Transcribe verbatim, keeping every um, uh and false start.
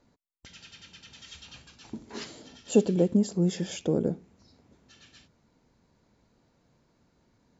что ты блядь не слышишь что ли